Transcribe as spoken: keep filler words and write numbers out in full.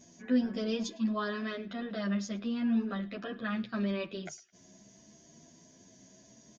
to encourage environmental diversity and multiple plant communities.